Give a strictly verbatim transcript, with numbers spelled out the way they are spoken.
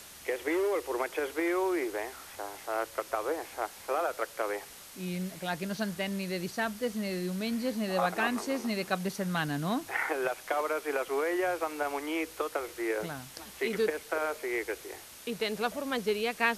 Que és viu, el formatge és viu i bé, s'ha de tractar bé, s'ha de tractar bé. I clar, aquí no s'entén ni de dissabtes, ni de diumenges, ni de vacances, ah, no, no. ni de cap de setmana, no? Les cabres i les ovelles han de munyir tots els dies. Clar. Sigui tu... festa, sigui que sigui. I tens la formatgeria a casa?